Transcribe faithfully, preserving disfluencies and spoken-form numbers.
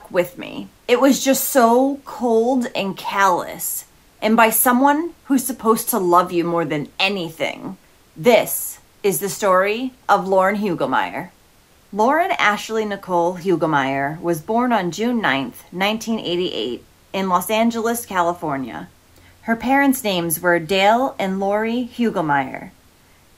with me. It was just so cold and callous. And by someone who's supposed to love you more than anything. This is the story of Lauren Hugelmeyer. Lauren Ashley Nicole Hugelmeyer was born on June ninth, nineteen eighty-eight in Los Angeles, California. Her parents' names were Dale and Lori Hugelmeyer.